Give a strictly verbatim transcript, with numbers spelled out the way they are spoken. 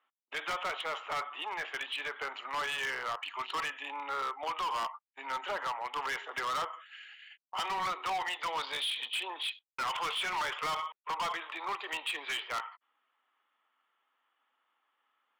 De data aceasta, din nefericire pentru noi, apicultorii din Moldova, din întreaga Moldova, este adevărat, anul două mii douăzeci și cinci a fost cel mai slab, probabil din ultimii cincizeci de ani.